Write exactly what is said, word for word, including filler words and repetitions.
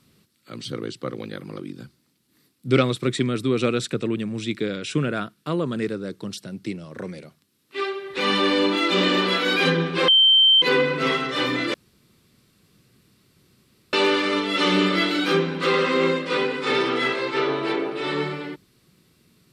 em serveix per guanyar-me la vida. Durant les pròximes dues hores, Catalunya Música sonarà a la manera de Constantino Romero.